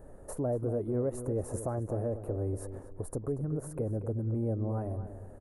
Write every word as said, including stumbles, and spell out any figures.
slaver that Eurystheus assigned to Hercules was to bring him the skin of the Nemean lion.